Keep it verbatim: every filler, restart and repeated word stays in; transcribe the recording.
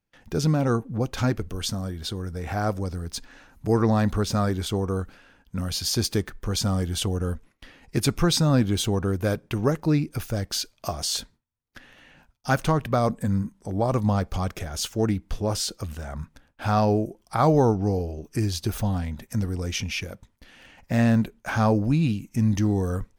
It doesn't matter what type of personality disorder they have, whether it's borderline personality disorder, narcissistic personality disorder. It's a personality disorder that directly affects us. I've talked about in a lot of my podcasts, forty plus of them, how our role is defined in the relationship and how we endure